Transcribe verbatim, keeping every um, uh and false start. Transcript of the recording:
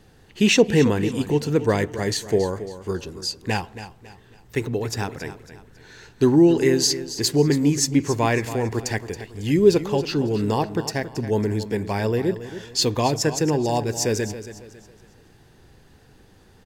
He shall pay money equal to the bride price for virgins. Now, think about what's happening. The rule is this woman needs to be provided for and protected. You as a culture will not protect the woman who's been violated, so God sets in a law that says it